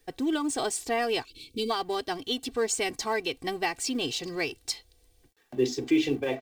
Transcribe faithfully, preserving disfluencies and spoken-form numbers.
Patulong sa Australia na maabot ang eighty percent target ng vaccination rate. There's sufficient vaccine